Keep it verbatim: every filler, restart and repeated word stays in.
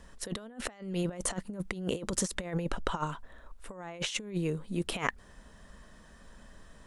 So don't offend me by talking of being able to spare me, Papa, for I assure you, you can't.